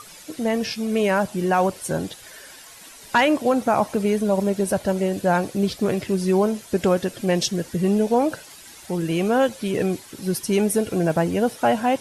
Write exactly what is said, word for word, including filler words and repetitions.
Menschen mehr, die laut sind. Ein Grund war auch gewesen, warum wir gesagt haben, wir sagen, nicht nur Inklusion bedeutet Menschen mit Behinderung, Probleme, die im System sind und in der Barrierefreiheit.